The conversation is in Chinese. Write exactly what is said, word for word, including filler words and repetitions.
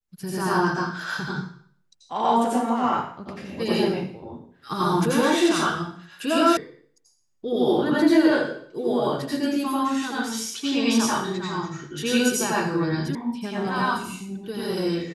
在加拿大。哦，在加拿大，OK，我在美对，国。啊、主要是啥呢？主要是我们这个我这个地方是那种偏远小镇上，只有几百个人，就天呐，对，